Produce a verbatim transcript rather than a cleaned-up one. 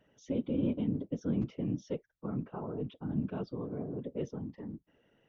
Sadie and Islington Sixth Form College on Goswell Road, Islington.